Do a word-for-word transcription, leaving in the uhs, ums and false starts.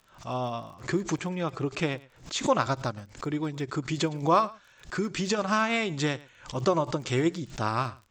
어, 교육부총리가 그렇게 치고 나갔다면, 그리고 이제 그 비전과 그 비전 하에 이제 어떤 어떤 계획이 있다.